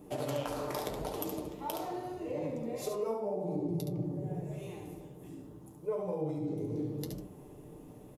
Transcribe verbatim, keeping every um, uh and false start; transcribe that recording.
So no more weeping. No more weeping.